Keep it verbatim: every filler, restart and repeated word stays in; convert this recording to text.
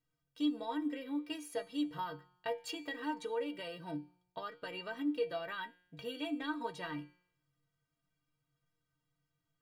कि मौन गृहों के सभी भाग अच्छी तरह जोड़े गए हों और परिवहन के दौरान ढीले न हो जाएं।